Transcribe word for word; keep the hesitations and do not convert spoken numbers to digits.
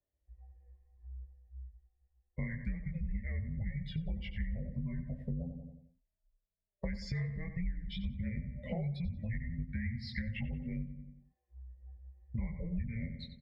I definitely had way too much ale the night before. I sat at the edge of the bed, contemplating the day's schedule ahead. Not only that,